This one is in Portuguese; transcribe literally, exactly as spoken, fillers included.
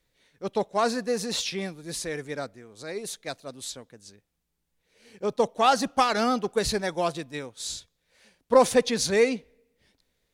Eu estou quase desistindo de servir a Deus. É isso que a tradução quer dizer. Eu estou quase parando com esse negócio de Deus. Profetizei,